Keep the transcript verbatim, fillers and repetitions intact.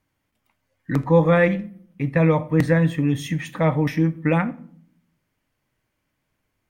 Le corail est alors présent sur le substrat rocheux plat.